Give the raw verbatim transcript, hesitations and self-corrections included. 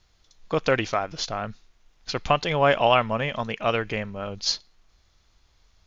Go thirty-five this time. So we're punting away all our money on the other game modes.